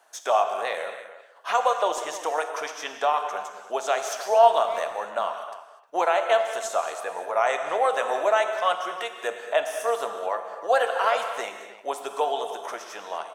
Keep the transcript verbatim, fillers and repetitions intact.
Stop there. How about those historic Christian doctrines? Was I strong on them or not? Would I emphasize them, or would I ignore them, or would I contradict them? And furthermore, what did I think was the goal of the Christian life?